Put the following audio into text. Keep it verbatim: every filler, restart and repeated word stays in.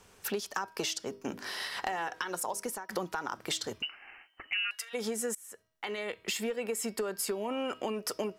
Pflicht abgestritten. Äh, anders ausgesagt und dann abgestritten. Natürlich ist es eine schwierige Situation und, und